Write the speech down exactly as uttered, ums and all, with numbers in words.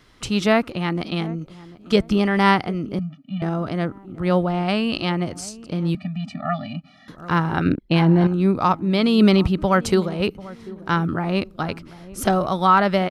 strategic and and get the internet and, and you know in a real way, and it's and you can be too early, um, and then you uh, many many people are too late, um, right? Like so a lot of it